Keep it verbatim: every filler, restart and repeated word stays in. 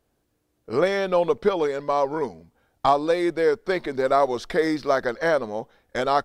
laying on the pillow in my room. I lay there thinking that I was caged like an animal, and I